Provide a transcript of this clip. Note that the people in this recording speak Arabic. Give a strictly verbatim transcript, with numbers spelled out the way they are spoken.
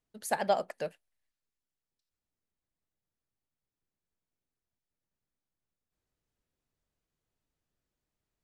بسعادة اكتر.